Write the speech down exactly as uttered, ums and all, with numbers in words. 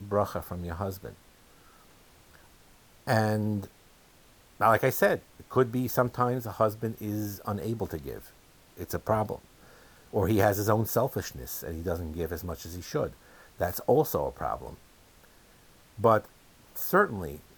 bracha from your husband. And now, like I said, it could be sometimes a husband is unable to give. It's a problem. Or he has his own selfishness and he doesn't give as much as he should. That's also a problem. But certainly,